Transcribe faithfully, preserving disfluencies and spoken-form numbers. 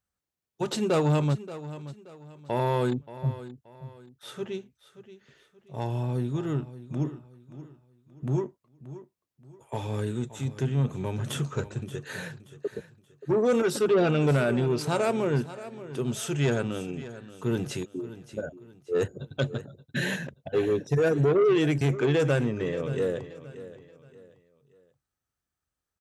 고친다고 하면 어 이 수리? 아 이거를 물 물 아 이거 지금 들으면 금방 맞출 것 같은데. 물건을 수리하는 건 아니고 사람을 좀 수리하는 그런 직업입니다. 예. 아이고 제가 늘 이렇게 끌려다니네요. 예.